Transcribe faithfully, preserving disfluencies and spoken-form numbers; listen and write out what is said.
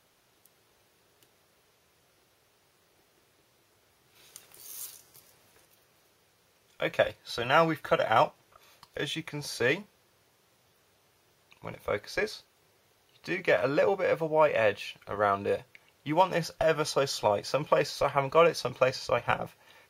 Okay, so now we've cut it out. As you can see, when it focuses, you do get a little bit of a white edge around it. You want this ever so slight. Some places I haven't got it, some places I have.